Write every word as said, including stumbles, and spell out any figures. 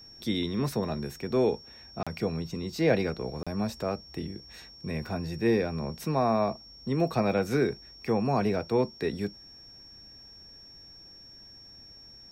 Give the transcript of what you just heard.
期にもそうなんですけど、あ今日も一日ありがとうございましたっていう、ね、感じで、あの妻にも必ず今日もありがとうって言って